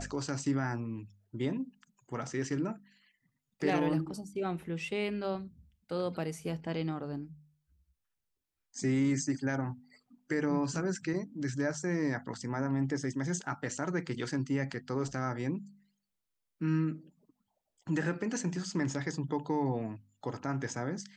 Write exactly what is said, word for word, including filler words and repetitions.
cosas iban bien, por así decirlo, Claro, pero las cosas iban fluyendo, todo parecía estar en orden. sí, sí, claro. Pero Ujú. ¿sabes qué? Desde hace aproximadamente seis meses, a pesar de que yo sentía que todo estaba bien, mm, de repente sentí esos mensajes un poco cortantes, ¿sabes?